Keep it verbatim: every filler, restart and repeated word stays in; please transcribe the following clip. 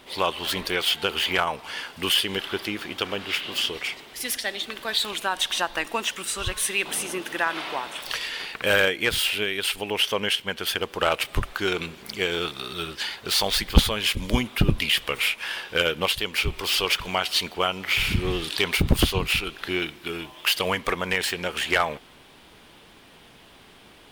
do lado dos interesses da região, do sistema educativo e também dos professores. senhor Secretário, neste momento, quais são os dados que já tem? Quantos professores é que seria preciso integrar no quadro? Uh, esses, esses valores estão neste momento a ser apurados porque uh, são situações muito díspares. Uh, nós temos professores com mais de cinco anos, uh, temos professores que, que estão em permanência na região